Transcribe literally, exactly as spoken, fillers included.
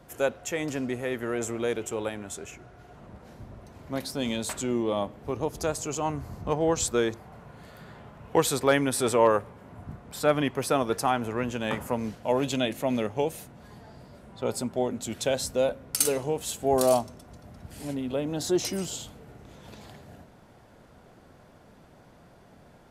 that change in behavior is related to a lameness issue. Next thing is to uh, put hoof testers on a horse. They, horses' lamenesses are seventy percent of the times originating from, originate from their hoof. So it's important to test that, their hoofs for uh, any lameness issues.